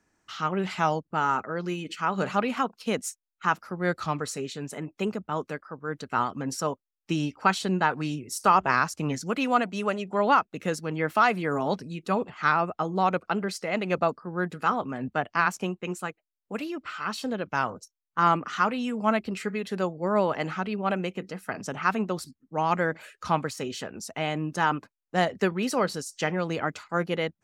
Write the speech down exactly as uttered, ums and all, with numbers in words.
how to help uh, early childhood, how do you help kids have career conversations and think about their career development? So the question that we stop asking is, what do you want to be when you grow up? Because when you're a five-year-old, you don't have a lot of understanding about career development, but asking things like, what are you passionate about? Um, how do you want to contribute to the world? And how do you want to make a difference? And having those broader conversations. And um, the, the resources generally are targeted